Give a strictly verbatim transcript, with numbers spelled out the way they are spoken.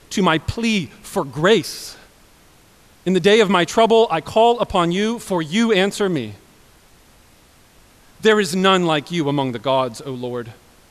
to my plea for grace. In the day of my trouble, I call upon you, for you answer me. There is none like you among the gods, O Lord.